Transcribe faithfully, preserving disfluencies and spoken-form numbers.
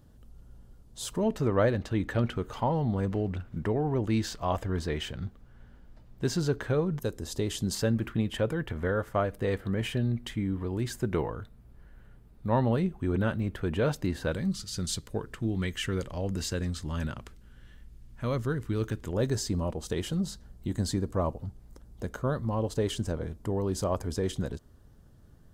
Scroll to the right until you come to a column labeled Door Release Authorization. This is a code that the stations send between each other to verify if they have permission to release the door. Normally, we would not need to adjust these settings since Support Tool makes sure that all of the settings line up. However, if we look at the legacy model stations, you can see the problem. The current model stations have a door release authorization that is